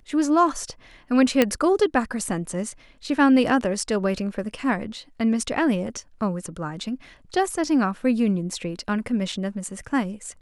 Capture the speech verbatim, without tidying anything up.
She was lost, and when she had scolded back her senses, she found the others still waiting for the carriage, and Mister Elliot, always obliging, just setting off for Union Street on commission of Missus Clay's.